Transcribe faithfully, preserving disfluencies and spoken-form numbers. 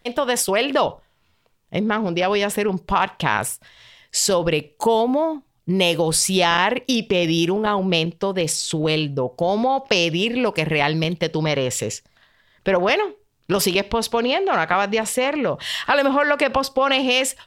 de sueldo. Es más, un día voy a hacer un podcast sobre cómo negociar y pedir un aumento de sueldo, cómo pedir lo que realmente tú mereces. Pero bueno, lo sigues posponiendo, no acabas de hacerlo. A lo mejor lo que pospones es